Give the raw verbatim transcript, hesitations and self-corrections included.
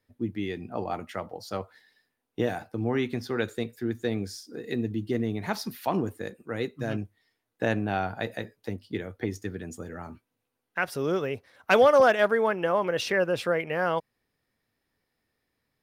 we'd be in a lot of trouble. So yeah, the more you can sort of think through things in the beginning and have some fun with it, right? Mm-hmm. Then, then uh, I, I think, you know, it pays dividends later on. Absolutely. I want to let everyone know, I'm going to share this right now.